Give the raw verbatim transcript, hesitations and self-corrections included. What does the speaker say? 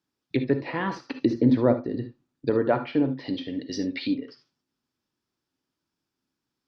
If the task is interrupted, the reduction of tension is impeded.